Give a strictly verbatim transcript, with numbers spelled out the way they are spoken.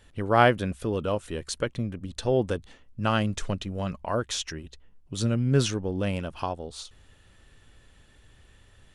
He arrived in Philadelphia expecting to be told that nine twenty-one Ark Street was in a miserable lane of hovels.